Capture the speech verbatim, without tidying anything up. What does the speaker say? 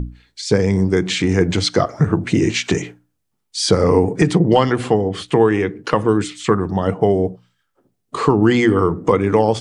saying that she had just gotten her P H D. So it's a wonderful story. It covers sort of my whole career, but it also